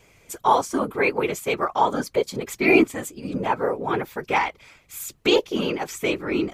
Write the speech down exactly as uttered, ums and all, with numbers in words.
It's also a great way to savor all those bitchin' experiences you never want to forget. Speaking of savoring